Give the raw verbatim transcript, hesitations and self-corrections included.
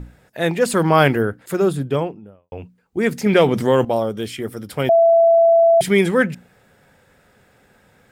And just a reminder, for those who don't know, we have teamed up with Rotoballer this year for the twenty, which means we're